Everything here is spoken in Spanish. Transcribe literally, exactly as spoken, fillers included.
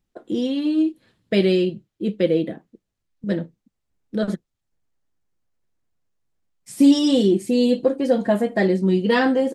y, Perey- y Pereira. Bueno, no sé. Sí, sí, porque son cafetales muy grandes.